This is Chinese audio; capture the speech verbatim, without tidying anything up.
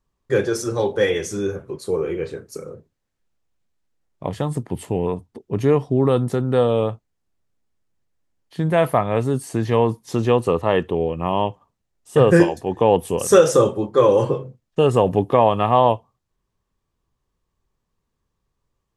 这个就是后备也是很不错的一个选择。好像是不错。我觉得湖人真的现在反而是持球持球者太多，然后射手不够准，射手不够，射手不够，然后